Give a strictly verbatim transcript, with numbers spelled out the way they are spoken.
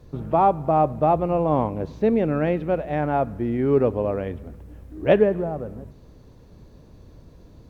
Bob, bob, bobbing along. A simian arrangement and a beautiful arrangement. Red, Red Robin.